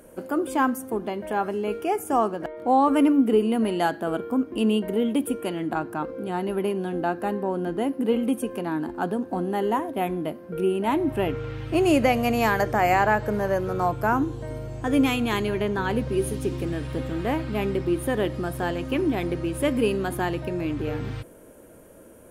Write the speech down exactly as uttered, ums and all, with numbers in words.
ും Shams food and ട്രാവലിലേക്ക് സ്വാഗതം. ഓവനും ഗ്രില്ലും ഇല്ലാത്തവർക്കും ഇനി ഗ്രിൽഡ് ചിക്കൻ ഉണ്ടാക്കാം. ഞാനിവിടെ ഇന്ന് ഉണ്ടാക്കാൻ പോകുന്നത് ഗ്രിൽഡ് ചിക്കൻ ആണ്. അതും ഒന്നല്ല രണ്ട്, ഗ്രീൻ ആൻഡ് റെഡ്. ഇനി ഇതെങ്ങനെയാണ് തയ്യാറാക്കുന്നതെന്ന് നോക്കാം. അതിനായി ഞാനിവിടെ നാല് പീസ് ചിക്കൻ എടുത്തിട്ടുണ്ട്. രണ്ട് പീസ് റെഡ് മസാലയ്ക്കും രണ്ട് പീസ് ഗ്രീൻ മസാലയ്ക്കും വേണ്ടിയാണ്.